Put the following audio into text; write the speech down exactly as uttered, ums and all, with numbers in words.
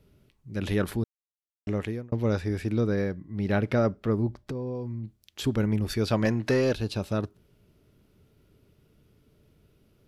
del real food de los ríos, ¿no? Por así decirlo, de mirar cada producto súper minuciosamente, rechazar